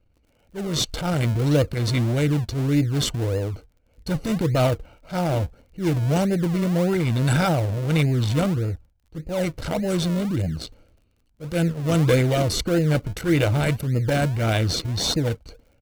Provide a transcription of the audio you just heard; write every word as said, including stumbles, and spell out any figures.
It was time to look as he waited to leave this world, to think about how he had wanted to be a Marine and how, when he was younger, to play cowboys and Indians. But then one day, while scurrying up a tree to hide from the bad guys, he slipped